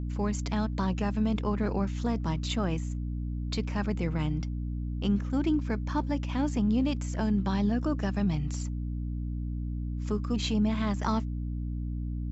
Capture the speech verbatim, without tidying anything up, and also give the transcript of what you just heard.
forced out by government order or fled by choice, to cover their rent, including for public housing units owned by local governments. Fukushima has often